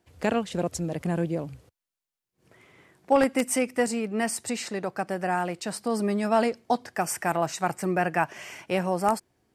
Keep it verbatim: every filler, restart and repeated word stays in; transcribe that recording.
Karel Schwarzenberg narodil. Politici, kteří dnes přišli do katedrály, často zmiňovali odkaz Karla Schwarzenberga. Jeho zástup